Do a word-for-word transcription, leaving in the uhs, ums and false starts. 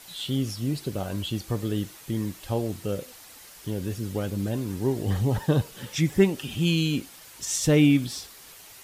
she's used to that, and she's probably been told that, you know, this is where the men rule. Do you think he saves